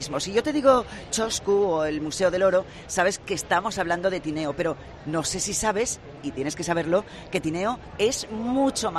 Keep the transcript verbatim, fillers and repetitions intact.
Si yo te digo Choscu o el Museo del Oro, sabes que estamos hablando de Tineo, pero no sé si sabes, y tienes que saberlo, que Tineo es mucho más